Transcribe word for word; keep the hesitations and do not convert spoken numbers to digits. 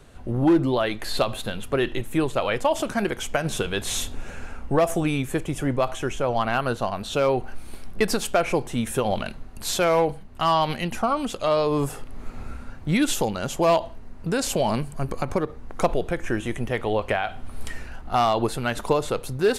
wood-like substance, but it, it feels that way. It's also kind of expensive. It's roughly fifty-three bucks or so on Amazon, so it's a specialty filament. So um, in terms of usefulness, well, this one, I, I put a couple of pictures you can take a look at uh, with some nice close-ups. This